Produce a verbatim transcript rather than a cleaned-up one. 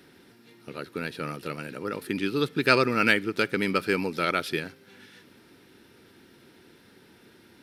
el vaig conèixer d'una altra manera. Bueno, fins i tot explicaven una anècdota que a mi em va fer molta gràcia,